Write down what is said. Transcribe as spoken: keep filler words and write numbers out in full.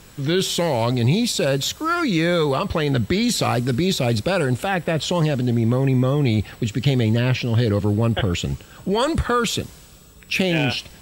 this song, and he said, screw you, I'm playing the B-side. The B-side's better. In fact, that song happened to be Moni Moni, which became a national hit over one person. One person changed